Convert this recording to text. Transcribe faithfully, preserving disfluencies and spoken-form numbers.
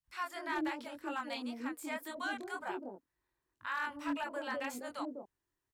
खाजोना दाखिल खालामनायनि खान्थिया जोबोद गोब्राब। आं फाग्ला बोरलांगासिनो दं।